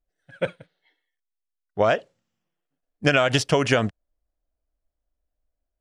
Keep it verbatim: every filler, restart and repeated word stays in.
What? No, no, I just told you I'm